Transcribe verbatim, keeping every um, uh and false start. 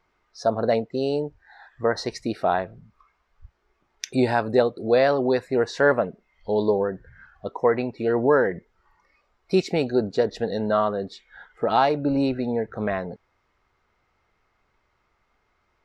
Psalm one nineteen, verse sixty-five. You have dealt well with your servant, O Lord, according to your word. Teach me good judgment and knowledge, for I believe in your commandment.